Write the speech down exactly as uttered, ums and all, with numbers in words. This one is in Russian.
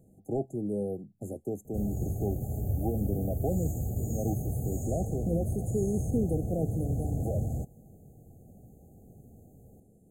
прокляли за то, что он не пришел Гвендолу на помощь, нарушил свою клятву. Ну, вообще, Исильдур проклял, да. Вот.